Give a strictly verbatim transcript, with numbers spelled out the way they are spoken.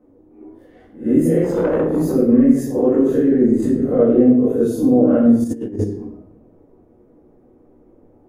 This extra episode makes autophagy the typical length of a small anesthetic.